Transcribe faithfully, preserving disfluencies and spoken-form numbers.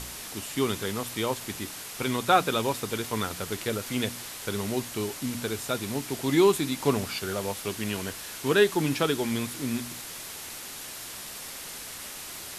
discussione tra i nostri ospiti, prenotate la vostra telefonata, perché alla fine saremo molto interessati, molto curiosi di conoscere la vostra opinione. Vorrei cominciare con un